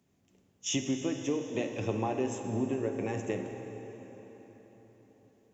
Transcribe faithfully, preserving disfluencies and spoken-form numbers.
She preferred jokes that her mothers wouldn't recognise them.